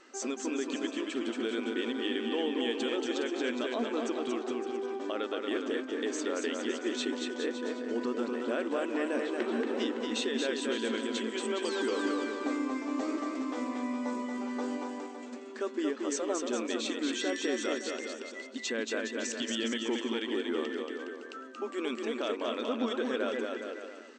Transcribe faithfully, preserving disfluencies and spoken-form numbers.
Sınıfımdaki bütün çocukların benim yerimde olmayacağını duyacaklarını anlatıp durdu. Arada bir de esrarengiz bir şekilde odada neler var neler bir şeyler söylemek için yüzüme bakıyor. Kapıyı Hasan amcanın eşi Gülşen teyze açtı. İçeriden mis gibi yemek kokuları geliyor. Bugünün tek armağanı da buydu herhalde.